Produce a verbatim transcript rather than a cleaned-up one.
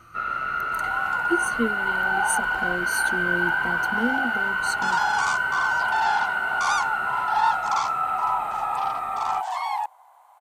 Is he really supposed to read that many books of